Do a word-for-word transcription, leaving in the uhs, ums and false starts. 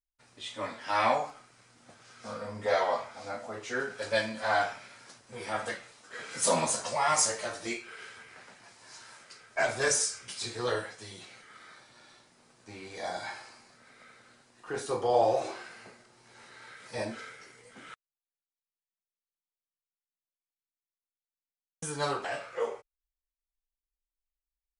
Is going Hau or Ungawa? I'm not quite sure. And then uh, we have the, it's almost a classic of the, of this particular, the, the uh, crystal ball. And this is another bet.